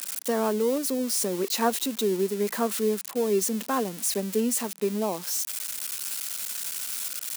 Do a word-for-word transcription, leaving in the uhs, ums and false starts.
There are laws also which have to do with the recovery of poise and balance when these have been lost.